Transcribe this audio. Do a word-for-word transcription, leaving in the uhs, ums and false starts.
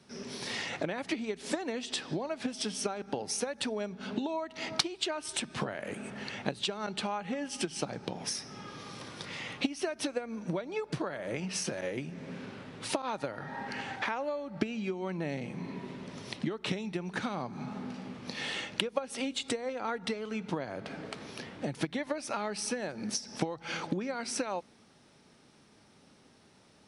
And after he had finished, one of his disciples said to him, "Lord, teach us to pray, as John taught his disciples." He said to them, "When you pray, say, 'Father, hallowed be your name. Your kingdom come. Give us each day our daily bread, and forgive us our sins, for we ourselves